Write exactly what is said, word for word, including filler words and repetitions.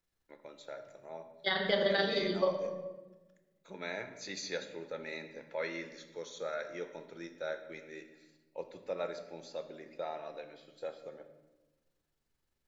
come concetto, no? È Quindi no, antiadrenalinico. eh, com'è? Sì, sì, assolutamente. Poi il discorso è io contro di te, quindi ho tutta la responsabilità, no, del mio successo, del mio